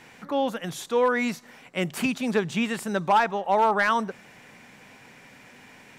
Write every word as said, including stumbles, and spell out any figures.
Miracles and stories and teachings of Jesus in the Bible are around